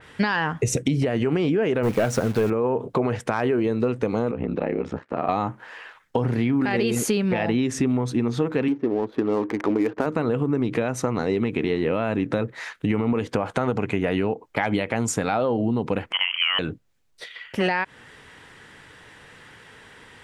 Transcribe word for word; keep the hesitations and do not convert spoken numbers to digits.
Nada. Esa, y ya yo me iba a ir a mi casa. Entonces luego, como estaba lloviendo, el tema de los InDrivers estaba horrible. Carísimo. Carísimos. Y no solo carísimos, sino que como yo estaba tan lejos de mi casa, nadie me quería llevar y tal. Yo me molesté bastante porque ya yo había cancelado uno por español. Claro.